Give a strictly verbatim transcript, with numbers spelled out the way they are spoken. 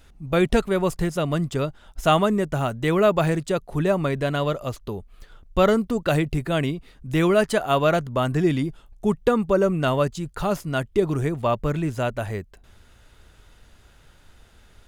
बैठक व्यवस्थेचा मंच सामान्यतः देवळाबाहेरच्या खुल्या मैदानावर असतो, परंतु काही ठिकाणी देवळाच्या आवारात बांधलेली कुट्टमपलम नावाची खास नाट्यगृहे वापरली जात आहेत.